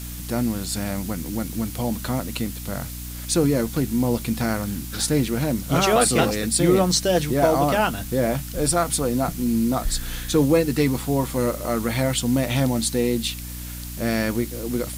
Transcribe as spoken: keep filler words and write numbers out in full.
done was uh, when when when Paul McCartney came to Perth. So yeah, we played Mull of Kintyre on the stage with him. Absolutely insane. You were on stage with yeah, Paul McCartney? Yeah, it's absolutely nut nuts. So we went the day before for a rehearsal, met him on stage. Uh, we we got